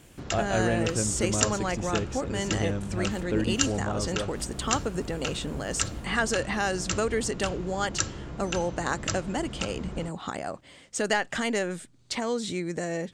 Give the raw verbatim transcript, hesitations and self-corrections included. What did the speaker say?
Uh, I ran with him say someone like Rob Portman at three hundred eighty thousand towards the top of the donation list has a, has voters that don't want a rollback of Medicaid in Ohio. So that kind of tells you the